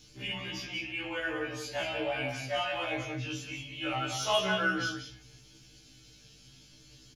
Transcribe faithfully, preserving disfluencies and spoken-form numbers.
People just need to be aware of the scallywags. Scallywags are just the uh, southerners